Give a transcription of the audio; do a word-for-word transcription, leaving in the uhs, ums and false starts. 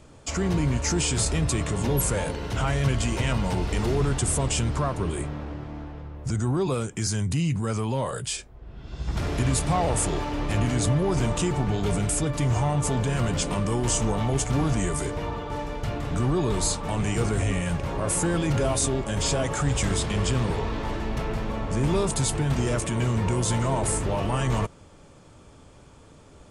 Extremely nutritious intake of low-fat, high-energy ammo in order to function properly. The gorilla is indeed rather large. It is powerful, and it is more than capable of inflicting harmful damage on those who are most worthy of it. Gorillas, on the other hand, are fairly docile and shy creatures in general. They love to spend the afternoon dozing off while lying on